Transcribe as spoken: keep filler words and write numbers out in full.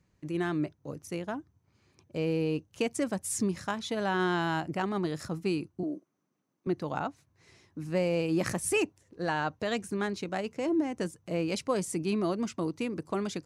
מדינה מאוד צעירה. קצב הצמיחה שלה, גם המרחבי, הוא מטורף, ויחסית לפרק זמן שבה היא קיימת, אז יש פה הישגים מאוד משמעותיים בכל מה